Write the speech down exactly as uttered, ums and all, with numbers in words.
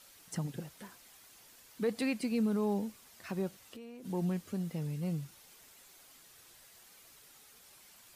정도였다. 메뚜기 튀김으로 가볍게 몸을 푼 대회는